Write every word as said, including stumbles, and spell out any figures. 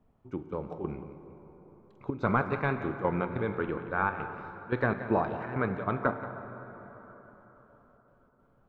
จู่โจมคุณคุณสามารถใช้การจู่โจมนั้นให้เป็นประโยชน์ได้ด้วยการปล่อยให้มันย้อนกลับ